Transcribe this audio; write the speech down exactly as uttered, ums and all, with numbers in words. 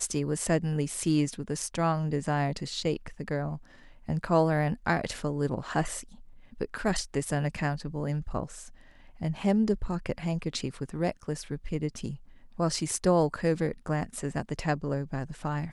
Misty was suddenly seized with a strong desire to shake the girl and call her an artful little hussy, but crushed this unaccountable impulse, and hemmed a pocket handkerchief with reckless rapidity, while she stole covert glances at the tableau by the fire.